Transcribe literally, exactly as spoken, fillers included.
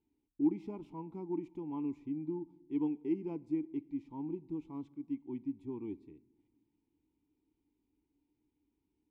ওড়িশার সংখ্যাগরিষ্ঠ মানুষ হিন্দু এবং এই রাজ্যের একটি সমৃদ্ধ সাংস্কৃতিক ঐতিহ্য রয়েছে।